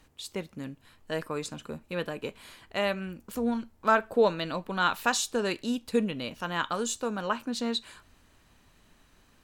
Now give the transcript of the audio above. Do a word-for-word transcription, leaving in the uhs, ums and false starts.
stirnun eða eitthvað á íslensku, ég veit það ekki um, þó hún var komin og búin að festa þau í tunnunni þannig að aðstofamenn læknisins